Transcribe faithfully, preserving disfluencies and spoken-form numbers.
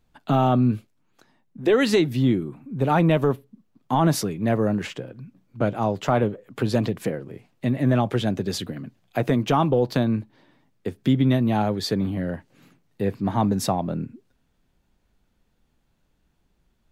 Um, there is a view that I never, honestly, never understood, but I'll try to present it fairly, and, and then I'll present the disagreement. I think John Bolton, if Bibi Netanyahu was sitting here, if Mohammed bin Salman